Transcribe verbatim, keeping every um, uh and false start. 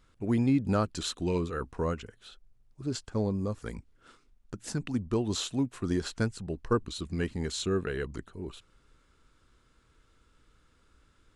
But we need not disclose our projects. Let us tell him nothing, but simply build a sloop for the ostensible purpose of making a survey of the coast.